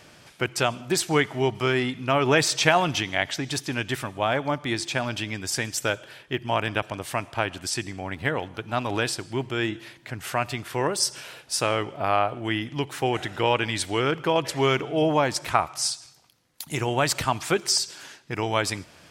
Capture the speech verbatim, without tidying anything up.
But um, this week will be no less challenging, actually, just in a different way. It won't be as challenging in the sense that it might end up on the front page of the Sydney Morning Herald, but nonetheless it will be confronting for us. So uh, we look forward to God and his word. God's word always cuts. It always comforts. It always encourages.